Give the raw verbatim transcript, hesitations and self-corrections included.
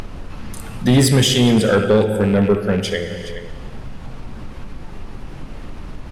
These machines are built for number crunching.